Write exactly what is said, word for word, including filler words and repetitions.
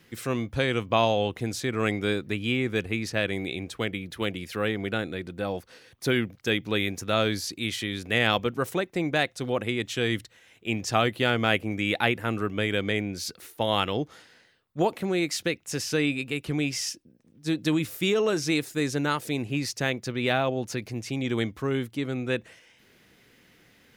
from Peter Bol, considering the, the year that he's had in, in twenty twenty-three, and we don't need to delve too deeply into those issues now, but reflecting back to what he achieved in Tokyo, making the eight hundred metre men's final, what can we expect to see? Can we do, do we feel as if there's enough in his tank to be able to continue to improve, given that